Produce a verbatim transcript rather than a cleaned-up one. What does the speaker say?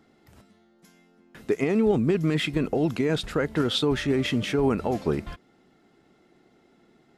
The annual Mid-Michigan Old Gas Tractor Association Show in Oakley